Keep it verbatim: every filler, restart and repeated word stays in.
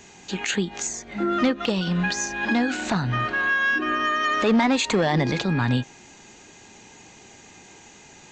treats, no games, no fun. They managed to earn a little money